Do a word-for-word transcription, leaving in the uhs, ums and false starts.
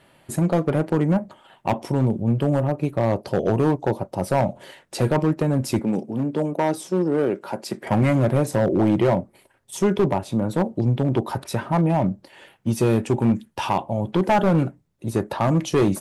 생각을 해버리면 앞으로는 운동을 하기가 더 어려울 것 같아서 제가 볼 때는 지금은 운동과 술을 같이 병행을 해서 오히려 술도 마시면서 운동도 같이 하면 이제 조금 다, 어, 또 다른 이제 다음 주에